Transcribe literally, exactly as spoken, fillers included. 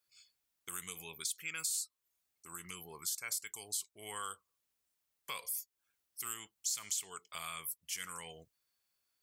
the removal of his penis, the removal of his testicles, or both, through some sort of general